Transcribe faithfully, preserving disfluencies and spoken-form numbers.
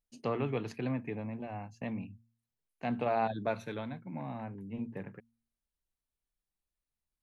todos los goles que le metieron en la semi, tanto al Barcelona como al Inter.